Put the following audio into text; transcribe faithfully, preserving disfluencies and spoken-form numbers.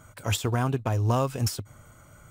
are surrounded by love and support.